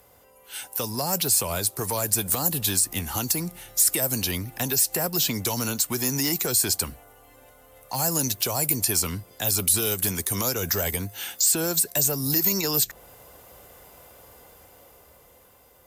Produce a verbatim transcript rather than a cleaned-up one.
The larger size provides advantages in hunting, scavenging, and establishing dominance within the ecosystem. Island gigantism, as observed in the Komodo dragon, serves as a living illustration